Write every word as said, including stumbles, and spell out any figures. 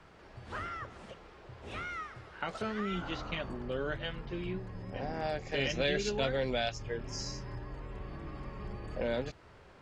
How come you just can't lure him to you? Ah, because they're stubborn bastards. I don't know, I'm just